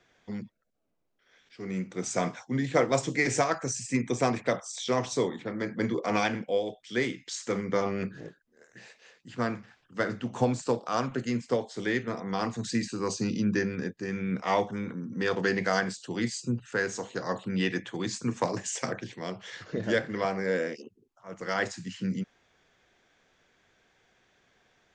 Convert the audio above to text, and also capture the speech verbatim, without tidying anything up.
Hm, schon interessant. Und ich halt, was du gesagt hast, ist interessant. Ich glaube, es ist auch so. Ich meine, wenn, wenn du an einem Ort lebst, dann, dann ich meine, weil du kommst dort an, beginnst dort zu leben. Am Anfang siehst du das in, in den, den Augen mehr oder weniger eines Touristen, fällst auch ja auch in jede Touristenfalle, sage ich mal. Und Ja. irgendwann äh, halt reißt du dich in, in